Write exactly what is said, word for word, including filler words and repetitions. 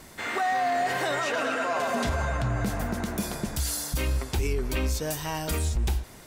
There is a house